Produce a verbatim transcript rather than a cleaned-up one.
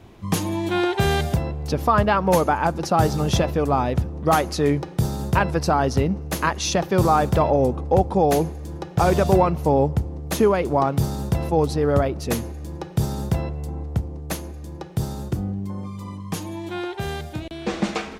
To find out more about advertising on Sheffield Live, write to advertising at sheffield live dot org or call oh one one four, two eight one, four oh eight two.